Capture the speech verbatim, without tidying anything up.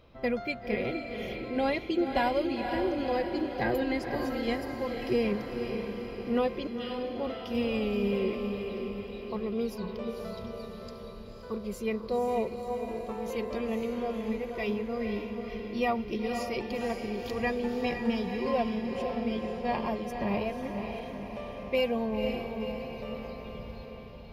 ¿Pero qué creen? No he pintado ahorita, no he pintado en estos días porque no he pintado porque por lo mismo, porque siento, porque siento el ánimo muy decaído y, y aunque yo sé que la pintura a mí me, me ayuda mucho, me ayuda a distraerme, pero